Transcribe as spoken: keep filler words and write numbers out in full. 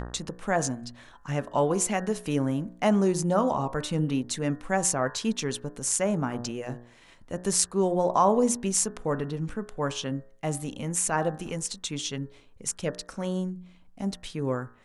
to the present, I have always had the feeling, and lose no opportunity to impress our teachers with the same idea, that the school will always be supported in proportion as the inside of the institution is kept clean and pure,